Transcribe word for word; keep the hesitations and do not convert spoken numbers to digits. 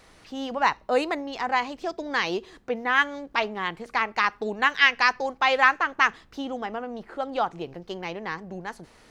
พี่ว่าแบบเอ้ยมันมีอะไรให้เที่ยวตรงไหนไปนั่งไปงานเทศกาลการ์ตูนนั่งอ่านการ์ตูนไปร้านต่างๆพี่รู้ไหมมันมีเครื่องหยอดเหรียญกางเกงในด้วยนะดูน่าสน